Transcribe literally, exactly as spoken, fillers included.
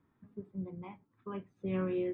This is in the Netflix series